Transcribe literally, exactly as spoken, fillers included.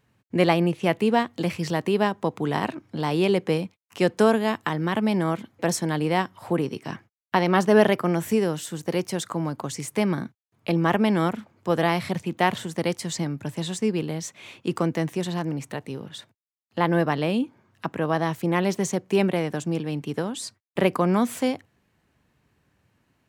de la Iniciativa Legislativa Popular, la I L P, que otorga al Mar Menor personalidad jurídica. Además de ver reconocidos sus derechos como ecosistema, el Mar Menor podrá ejercitar sus derechos en procesos civiles y contenciosos administrativos. La nueva ley, aprobada a finales de septiembre de dos mil veintidós, reconoce